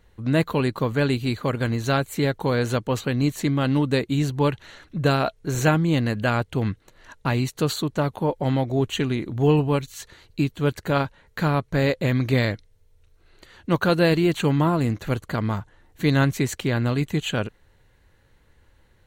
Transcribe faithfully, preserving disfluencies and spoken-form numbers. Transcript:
nekoliko velikih organizacija koje zaposlenicima nude izbor da zamijene datum, a isto su tako omogućili Woolworths i tvrtka K P M G. No kada je riječ o malim tvrtkama, financijski analitičar